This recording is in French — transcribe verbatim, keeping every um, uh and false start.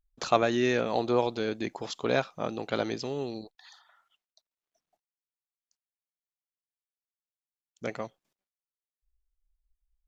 travailler euh, en dehors de- des cours scolaires, euh, donc à la maison ou... D'accord.